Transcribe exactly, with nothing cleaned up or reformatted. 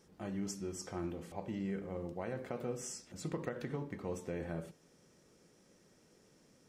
I use this kind of hobby uh, wire cutters. Super practical because they have